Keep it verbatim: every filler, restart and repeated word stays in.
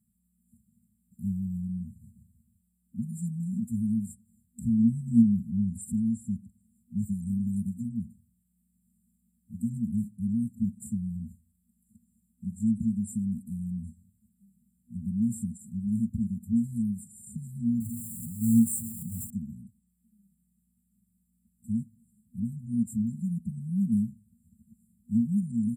Um, what does it mean to have communion or fellowship with our Almighty God? Again, I, I like that uh, example we saw in, in the message. I know he put it, we have five years with God. Okay? Now, it's not going to be easy. We really